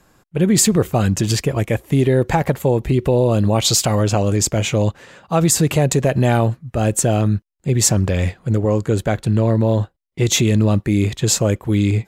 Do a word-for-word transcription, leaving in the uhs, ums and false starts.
But it'd be super fun to just get like a theater packet full of people and watch the Star Wars Holiday Special. Obviously can't do that now, but um, maybe someday when the world goes back to normal, itchy and lumpy, just like we